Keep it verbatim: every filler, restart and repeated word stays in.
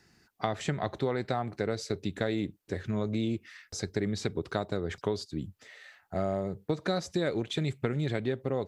a všem aktualitám, které se týkají technologií, se kterými se potkáte ve školství. Podcast je určený v první řadě pro